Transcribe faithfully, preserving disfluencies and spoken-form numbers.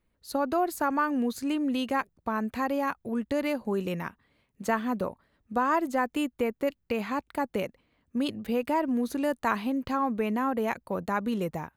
ᱥᱚᱫᱚᱨ ᱥᱟᱢᱟᱝ ᱢᱩᱥᱞᱤᱢ ᱞᱤᱜᱽ ᱟᱜ ᱯᱟᱱᱛᱷᱟ ᱨᱮᱭᱟᱜ ᱩᱞᱴᱟᱹᱨᱮ ᱦᱳᱭ ᱞᱮᱱᱟ, ᱡᱟᱦᱟᱸ ᱫᱚ ᱵᱟᱨ ᱡᱟᱹᱛᱤ ᱛᱮᱛᱮᱫ ᱴᱮᱦᱟᱴ ᱠᱟᱛᱮᱫ ᱢᱤᱫ ᱵᱷᱮᱜᱟᱨ ᱢᱩᱥᱞᱟᱹ ᱛᱟᱦᱮᱸᱱ ᱴᱷᱟᱣ ᱵᱮᱱᱟᱣ ᱨᱮᱭᱟᱜ ᱠᱚ ᱫᱟᱹᱵᱤ ᱞᱮᱫᱟ ᱾